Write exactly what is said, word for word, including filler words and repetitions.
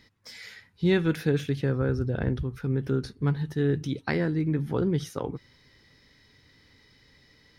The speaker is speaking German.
Hier wird fälschlicherweise der Eindruck vermittelt, man hätte die eierlegende Wollmilchsau gefunden.